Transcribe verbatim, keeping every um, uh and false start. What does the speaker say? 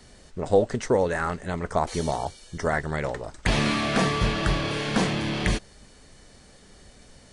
I'm going to hold control down, and I'm going to copy them all and drag them right over.